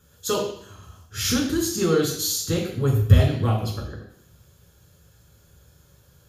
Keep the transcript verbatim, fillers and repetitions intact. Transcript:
So, should the Steelers stick with Ben Roethlisberger?